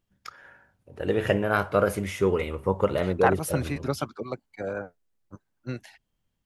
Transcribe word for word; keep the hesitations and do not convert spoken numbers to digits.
ده اللي بيخليني انا هضطر اسيب الشغل، يعني بفكر الايام انت الجايه دي عارف اصلا ان في سبب. دراسه بتقول لك،